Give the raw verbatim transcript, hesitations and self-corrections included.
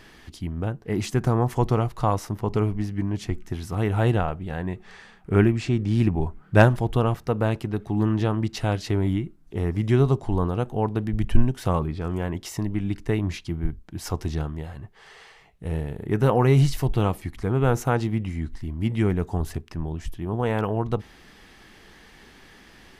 çekeyim ben. E işte tamam, fotoğraf kalsın, fotoğrafı biz birine çektiririz. Hayır hayır abi, yani öyle bir şey değil bu. Ben fotoğrafta belki de kullanacağım bir çerçeveyi e, videoda da kullanarak orada bir bütünlük sağlayacağım. Yani ikisini birlikteymiş gibi satacağım yani. E, ya da oraya hiç fotoğraf yükleme, ben sadece video yükleyeyim. Video ile konseptimi oluşturayım ama yani orada